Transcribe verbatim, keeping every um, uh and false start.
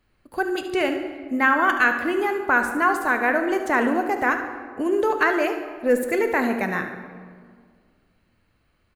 ᱠᱷᱚᱱ ᱢᱤᱫᱴᱟᱝ ᱱᱟᱣᱟ ᱟᱹᱠᱷᱨᱤᱧᱟᱱ ᱯᱟᱥᱱᱟᱣ ᱥᱟᱜᱟᱲᱚᱢ ᱞᱮ ᱪᱟᱹᱞᱩ ᱟᱠᱟᱫᱟ ᱩᱱᱫᱚ ᱟᱞᱮ ᱨᱟᱹᱥᱠᱟᱹ ᱞᱮ ᱛᱟᱦᱮᱸ ᱠᱟᱱᱟ ᱾